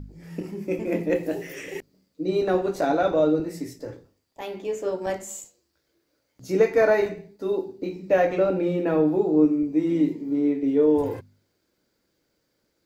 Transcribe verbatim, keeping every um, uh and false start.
నీ నవ్వు చాలా బాగుంది sister. Thank you so much. జీలకర్ర ఇత్తు టిక్ టాక్ లో నీ నవ్వు ఉంది వీడియో.